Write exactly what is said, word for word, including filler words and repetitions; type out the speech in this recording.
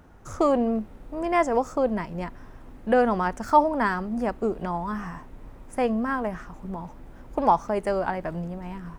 คืนไม่แน่ใจว่าคืนไหนเนี่ยเดินออกมาจะเข้าห้องน้ำเหยียบอึน้องอะค่ะเซ็งมากเลยค่ะคุณหมอคุณหมอเคยเจออะไรแบบนี้ไหมอะคะ